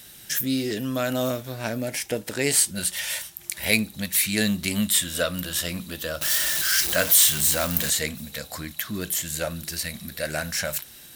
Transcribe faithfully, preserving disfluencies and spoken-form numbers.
wie in meiner Heimatstadt Dresden. Das hängt mit vielen Dingen zusammen, das hängt mit der Stadt zusammen, das hängt mit der Kultur zusammen, das hängt mit der Landschaft.